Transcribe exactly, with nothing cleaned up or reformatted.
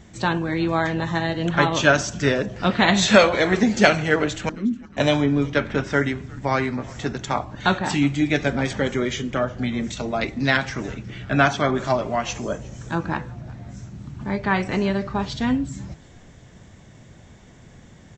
on where you are in the head and how... I just did. Okay. So everything down here was twenty, and then we moved up to a thirty volume up to the top. Okay. So you do get that nice graduation, dark, medium to light, naturally. And that's why we call it washed wood. Okay. All right, guys, any other questions?